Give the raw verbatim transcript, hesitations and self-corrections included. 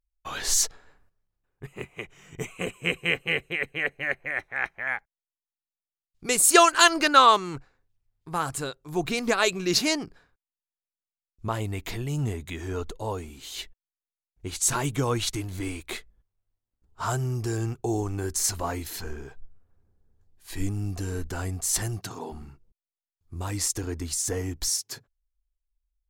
was. Mission angenommen! Warte, wo gehen wir eigentlich hin? Meine Klinge gehört euch. Ich zeige euch den Weg. Handeln ohne Zweifel. Finde dein Zentrum. Meistere dich selbst